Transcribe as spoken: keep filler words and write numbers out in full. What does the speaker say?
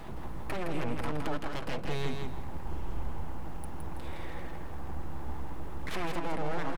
ก็ยังเห็นทำตัวตะแต่ตีใครจะไปรู้ล่ะ